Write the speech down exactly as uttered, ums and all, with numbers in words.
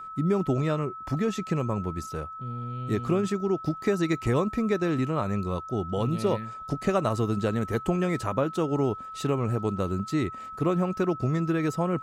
임명 동의안을 부결시키는 방법이 있어요. 음. 예, 그런 식으로 국회에서 이게 개헌 핑계될 일은 아닌 것 같고 먼저 네. 국회가 나서든지 아니면 대통령이 자발적으로 실험을 해본다든지 그런 형태로 국민들에게 선을